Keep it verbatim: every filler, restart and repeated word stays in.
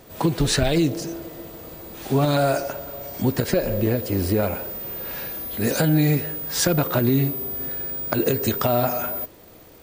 كنت سعيد ومتفائل بهذه الزيارة، لأني سبق لي الالتقاء